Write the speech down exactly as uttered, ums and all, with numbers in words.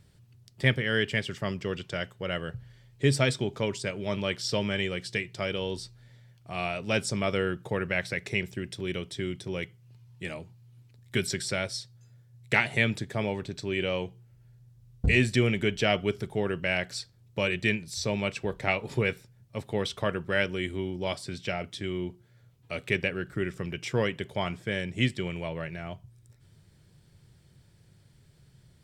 Tampa area, transferred from Georgia Tech, whatever. His high school coach that won like so many like state titles, uh, led some other quarterbacks that came through Toledo too to like, you know, good success. Got him to come over to Toledo. Is doing a good job with the quarterbacks, but it didn't so much work out with, of course, Carter Bradley, who lost his job to a kid that recruited from Detroit, DeQuan Finn. He's doing well right now.